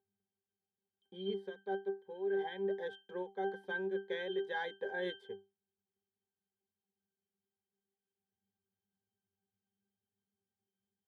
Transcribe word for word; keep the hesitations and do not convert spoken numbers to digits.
ई सतत फोरहैंड स्ट्रोकक संग कयल जाइत अछि।